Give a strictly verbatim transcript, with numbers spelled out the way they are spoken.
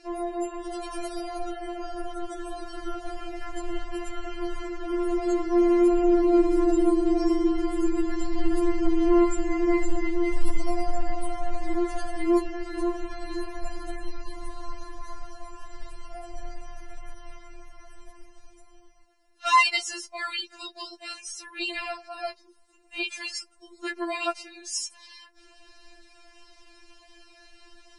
Liberatus.